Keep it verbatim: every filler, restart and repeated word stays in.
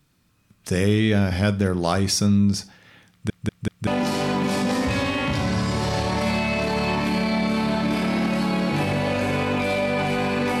They uh, had their license. The, the, the,